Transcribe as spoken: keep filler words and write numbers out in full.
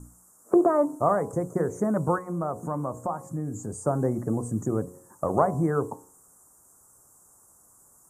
See you guys. All right, take care. Shannon Bream uh, from uh, Fox News this Sunday. You can listen to it uh, right here.